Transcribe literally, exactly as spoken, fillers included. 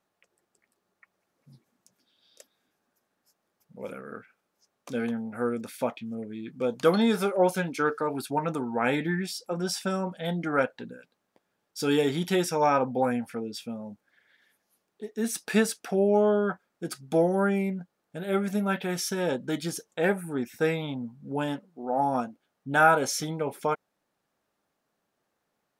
Whatever. Never even heard of the fucking movie. But Donnie Ethan Jerkov was one of the writers of this film and directed it. So yeah, he takes a lot of blame for this film. It's piss poor, it's boring, and everything like I said. They just, everything went wrong. Not a single fucking